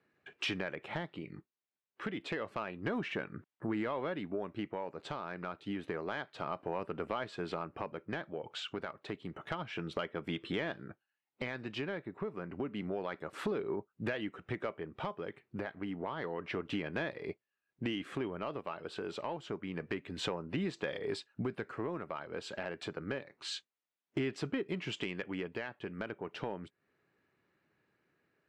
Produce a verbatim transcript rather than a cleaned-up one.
Genetic hacking. Pretty terrifying notion. We already warn people all the time not to use their laptop or other devices on public networks without taking precautions like a V P N. And the genetic equivalent would be more like a flu that you could pick up in public that rewired your D N A. The flu and other viruses also being a big concern these days, with the coronavirus added to the mix. It's a bit interesting that we adapted medical terms